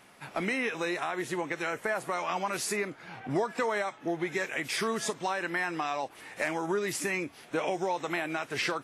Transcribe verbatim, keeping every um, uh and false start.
Immediately, obviously won't get there that fast, but I, I want to see them work their way up where we get a true supply-demand model, and we're really seeing the overall demand, not the short